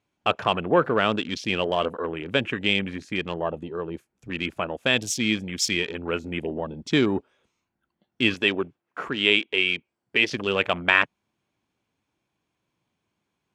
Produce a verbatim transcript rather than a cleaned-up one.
a common workaround that you see in a lot of early adventure games. You see it in a lot of the early three D Final Fantasies, and you see it in Resident Evil one and two, is they would create a basically like a map